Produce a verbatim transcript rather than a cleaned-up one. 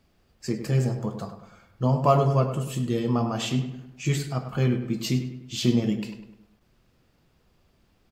C'est très important. Donc on va le voir tout de suite derrière ma machine, juste après le petit générique.